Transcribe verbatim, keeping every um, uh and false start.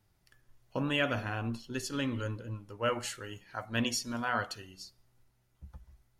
On the other hand, Little England and the Welshry have many similarities.